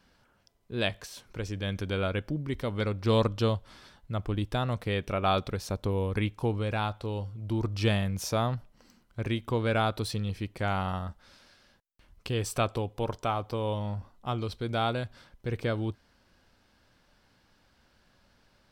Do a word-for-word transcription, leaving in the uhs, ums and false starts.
l'ex presidente della Repubblica, ovvero Giorgio Napolitano, che tra l'altro è stato ricoverato d'urgenza. Ricoverato significa che è stato portato all'ospedale perché ha avuto